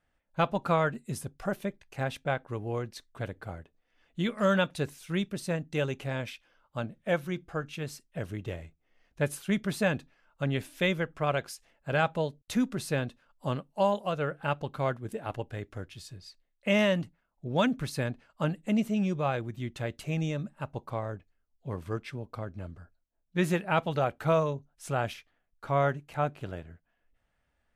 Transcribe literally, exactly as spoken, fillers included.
Apple Card is the perfect cashback rewards credit card. You earn up to three percent daily cash on every purchase every day. That's three percent on your favorite products at Apple, two percent on all other Apple Card with Apple Pay purchases, and one percent on anything you buy with your titanium Apple Card or virtual card number. Visit apple.co slash card calculator